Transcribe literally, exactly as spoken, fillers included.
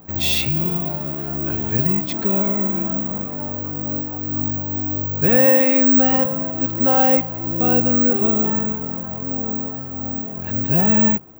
She, a village girl, they met at night by the river, and there